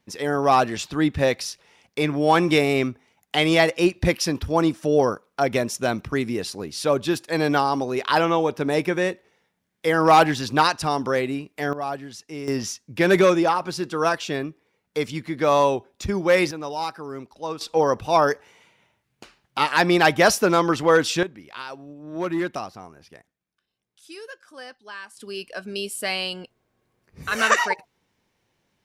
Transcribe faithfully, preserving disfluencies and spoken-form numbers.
It's Aaron Rodgers, three picks in one game, and he had eight picks in twenty-four against them previously. So just an anomaly. I don't know what to make of it. Aaron Rodgers is not Tom Brady. Aaron Rodgers is going to go the opposite direction if you could go two ways in the locker room, close or apart. I mean, I guess the number's where it should be. I, what are your thoughts on this game? Cue the clip last week of me saying, I'm not afraid.